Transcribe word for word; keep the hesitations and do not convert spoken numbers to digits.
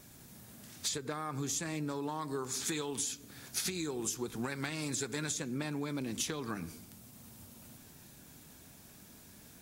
Saddam Hussein no longer fills fields with remains of innocent men, women, and children.